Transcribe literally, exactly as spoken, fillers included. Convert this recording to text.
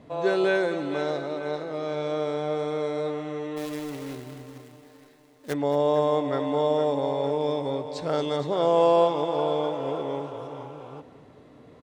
دل من امام ما تنها